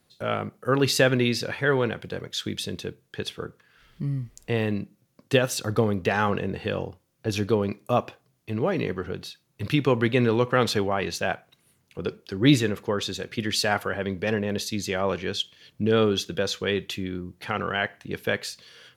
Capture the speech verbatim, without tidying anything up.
um, early seventies, a heroin epidemic sweeps into Pittsburgh. Mm. And deaths are going down in the Hill as they're going up in white neighborhoods. And people begin to look around and say, why is that? Well, the, the reason, of course, is that Peter Safar, having been an anesthesiologist, knows the best way to counteract the effects